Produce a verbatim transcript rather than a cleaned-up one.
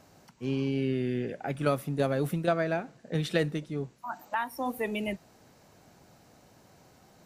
Et à qui leur fin de travail? Ou fin de travail là? Richelaine, t'es qui? Là, sont vingt minutes.